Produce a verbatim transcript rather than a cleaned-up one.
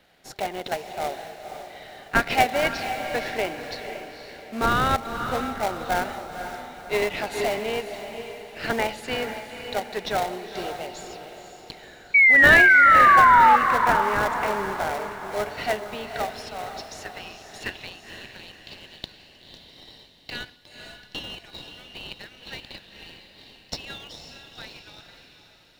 genedlaethol. Ac hefyd fy ffrind, mab Cwm Rhondda, y rhasenydd, hanesydd Doctor John Davies. Wnaeth y ddau gyfraniad enfawr wrth helpu gosod sylfaeni blaencyn. Gan bob un ohonom ni ym Mhlaid Cymru, diolch Waelor